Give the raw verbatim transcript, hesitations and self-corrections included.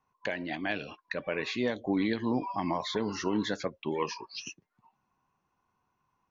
Canyamel, que pareixia acollir-lo amb els seus ulls afectuosos.